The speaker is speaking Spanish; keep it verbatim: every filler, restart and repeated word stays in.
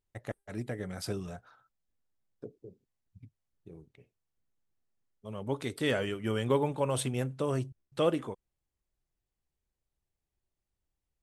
La carita que me hace dudar. Yo, ok. No, no, porque es que ya yo, yo vengo con conocimientos históricos.